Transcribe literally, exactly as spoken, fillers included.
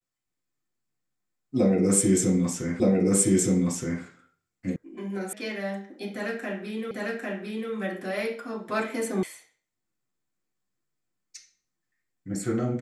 La verdad sí, eso no sé. La verdad sí, eso no sé. Eh, No siquiera. Italo Calvino, Italo Calvino, Humberto Eco, Borges o... Me suena un